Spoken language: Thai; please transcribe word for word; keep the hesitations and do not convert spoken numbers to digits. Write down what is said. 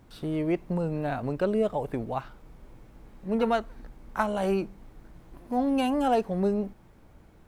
ชีวิตมึงอ่ะมึงก็เลือกเอาสิวะมึงจะมาอะไรงงแงงอะไรของมึง